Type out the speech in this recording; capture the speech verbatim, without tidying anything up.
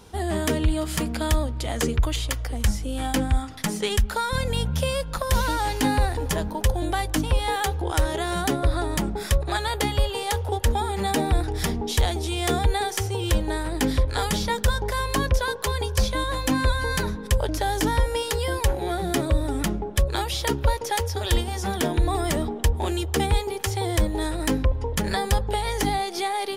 Waliofika ujazi kushika hisia. Siku nikikuona nitakukumbatia kwa raha, maana dalili ya kupona shajiona sina. Na ushako kama utakunichoma utazami nyuma, na ushapata tulizo la moyo unipendi tena. Na mapenzi ya jari